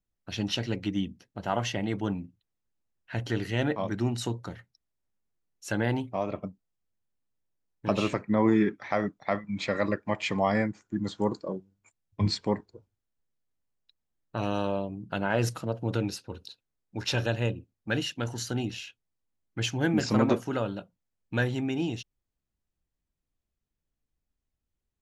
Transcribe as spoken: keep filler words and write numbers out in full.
عشان شكلك جديد ما تعرفش يعني ايه بني. هات لي الغامق حاضر. بدون سكر. سامعني؟ حاضر. ماشي. حضرتك ناوي حابب حابب نشغل لك ماتش معين في بين سبورت او اون سبورت؟ آه انا عايز قناة مودرن سبورت وتشغلها لي، ماليش ما يخصنيش. مش مهم بس القناة مدة. مقفولة ولا لا، ما يهمنيش.